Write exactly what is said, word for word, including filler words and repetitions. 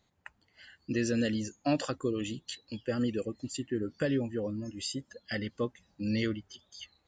Des analyses anthracologiques ont permis de reconstituer le paléo-environnement du site à l'époque néolithique.